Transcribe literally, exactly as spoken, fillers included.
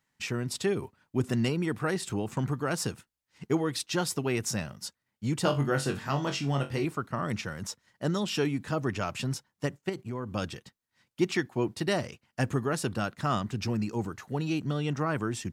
Insurance too, with the Name Your Price tool from Progressive. It works just the way it sounds. You tell Progressive how much you want to pay for car insurance, and they'll show you coverage options that fit your budget. Get your quote today at Progressive dot com to join the over twenty-eight million drivers who